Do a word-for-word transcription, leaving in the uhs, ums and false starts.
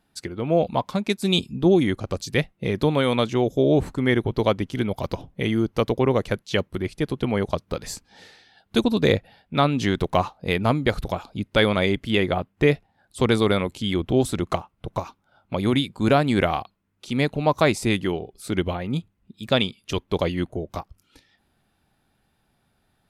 ですけれども、まあ、簡潔にどういう形で、えー、どのような情報を含めることができるのかといったところがキャッチアップできてとても良かったです。ということで、何十とか、えー、何百とかいったような エーピーアイ があって、それぞれのキーをどうするかとか、まあ、よりグラニュラー、きめ細かい制御をする場合に、いかに ジョット が有効か。